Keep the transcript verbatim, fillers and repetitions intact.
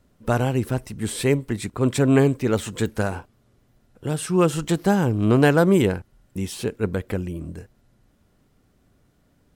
imparare i fatti più semplici concernenti la società. La sua società non è la mia, disse Rebecca Lynde.